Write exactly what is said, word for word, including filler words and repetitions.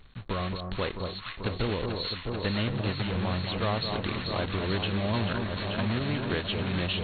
bronze plates, the billows, the name given the monstrosities by the original owner, a newly rich mission.